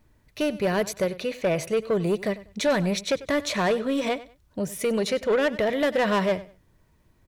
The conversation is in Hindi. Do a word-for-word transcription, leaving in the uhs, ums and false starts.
कि ब्याज दर के फैसले को लेकर जो अनिश्चितता छाई हुई है, उससे मुझे थोड़ा डर लग रहा है।